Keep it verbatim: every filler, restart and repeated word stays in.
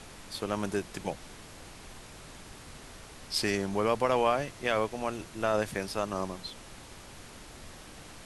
Solamente tipo, si vuelvo a Paraguay y hago como el- la defensa nada más.